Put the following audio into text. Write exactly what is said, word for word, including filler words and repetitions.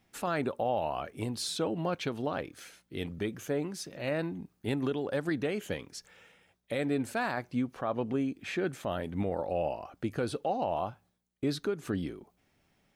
find awe in so much of life, in big things and in little everyday things. And in fact, you probably should find more awe, because awe is good for you.